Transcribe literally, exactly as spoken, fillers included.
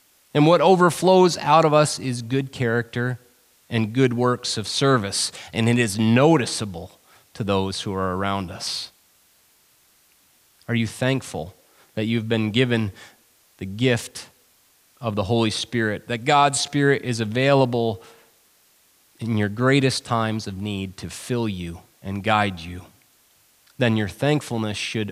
And what overflows out of us is good character and good works of service, and it is noticeable to those who are around us. Are you thankful that you've been given the gift of the Holy Spirit, that God's Spirit is available in your greatest times of need to fill you and guide you? Then your thankfulness should